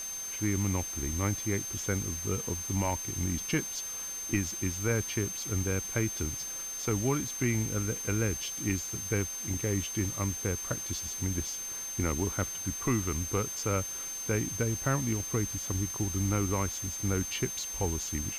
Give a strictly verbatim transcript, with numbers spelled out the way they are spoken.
actually a monopoly. ninety-eight percent of the of the market in these chips is is their chips and their patents. So what it's being alleged is that they've engaged in unfair practices. I mean, this, you know, will have to be proven, but uh, they they apparently operated something called a no license, no chips policy, which